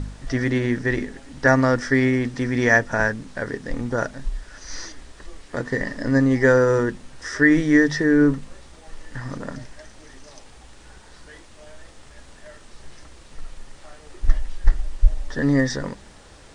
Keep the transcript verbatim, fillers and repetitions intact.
D V D, video, download free, D V D, iPad, everything. But okay, and then you go free YouTube. Hold on. It's in here somewhere.